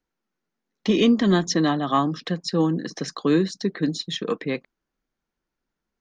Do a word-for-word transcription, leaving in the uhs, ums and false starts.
Die Internationale Raumstation ist das größte künstliche Objekt